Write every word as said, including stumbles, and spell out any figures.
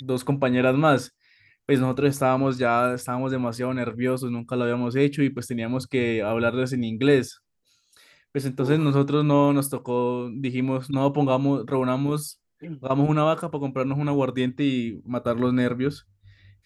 dos compañeras más. Pues nosotros estábamos ya, estábamos demasiado nerviosos, nunca lo habíamos hecho y pues teníamos que hablarles en inglés. Pues entonces Uf. nosotros no nos tocó, dijimos, no, pongamos, reunamos, hagamos una vaca para comprarnos un aguardiente y matar los nervios.